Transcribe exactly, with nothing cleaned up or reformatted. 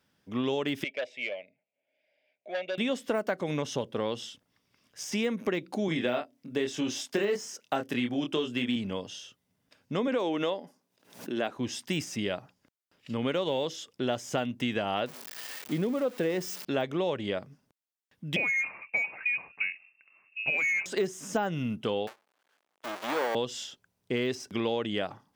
Glorificación. Cuando Dios trata con nosotros, siempre cuida de sus tres atributos divinos. Número uno, la justicia. Número dos, la santidad. Y número tres, la gloria. Dios es santo. Dios es gloria.